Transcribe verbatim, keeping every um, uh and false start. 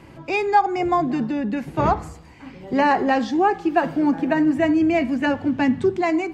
énormément de, de, de force. La, la joie qui va, qui va nous animer, elle vous accompagne toute l'année.